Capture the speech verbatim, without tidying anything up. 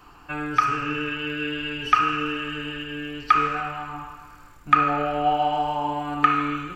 是释迦牟尼